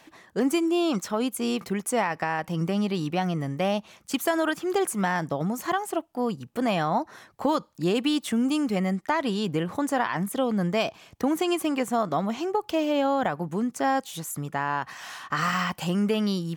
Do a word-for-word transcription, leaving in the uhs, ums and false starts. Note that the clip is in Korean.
은지님, 저희 집 둘째 아가 댕댕이를 입양했는데 집사 노릇 힘들지만 너무 사랑스럽고 이쁘네요. 곧 예비 중딩 되는 딸이 늘 혼자라 안쓰러웠는데 동생이 생겨서 너무 행복해해요 라고 문자 주셨습니다. 아, 댕댕이